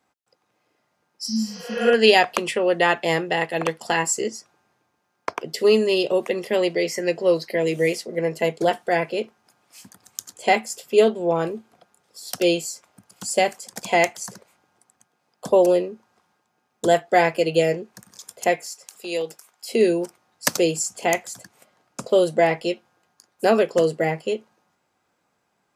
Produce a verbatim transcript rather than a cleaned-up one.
Go to the app controller.m back under classes. Between the open curly brace and the closed curly brace, we're going to type left bracket, text field one, space, set text, colon, left bracket again, text field two, space text, close bracket, another close bracket,